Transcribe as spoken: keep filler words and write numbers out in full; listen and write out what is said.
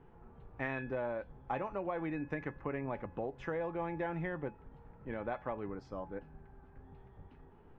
And uh, I don't know why we didn't think of putting like a bolt trail going down here, but you know, that probably would have solved it.